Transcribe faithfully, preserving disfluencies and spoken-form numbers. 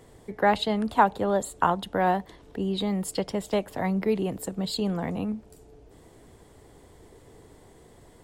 Regression, calculus, algebra, Bayesian statistics are ingredients of machine learning.